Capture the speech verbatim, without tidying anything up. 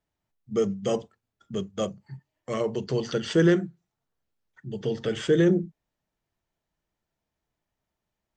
بالضبط. بالضبط. آه، بطولة الفيلم بطولة الفيلم